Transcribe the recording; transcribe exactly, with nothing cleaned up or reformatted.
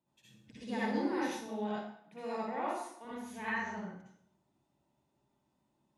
Я думаю, что твой вопрос, он связан